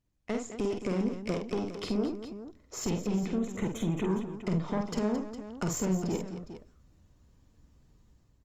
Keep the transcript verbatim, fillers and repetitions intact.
S A N at eight Q, Saint Andrew's Cathedral and Hotel Ascendia.